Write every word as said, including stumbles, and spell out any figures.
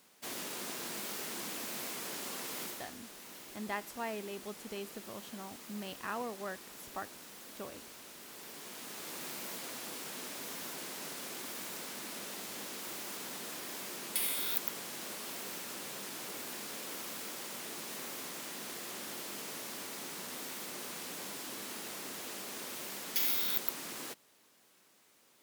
And that's why I labeled today's devotional, May Our Work Spark Joy.